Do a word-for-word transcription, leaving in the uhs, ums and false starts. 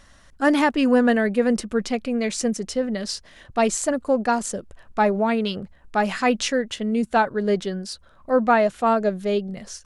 Unhappy women are given to protecting their sensitiveness by cynical gossip, by whining, by high church and New Thought religions, or by a fog of vagueness.